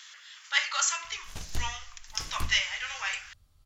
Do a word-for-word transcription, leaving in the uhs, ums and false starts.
But he got something wrong on top there. I don't know why.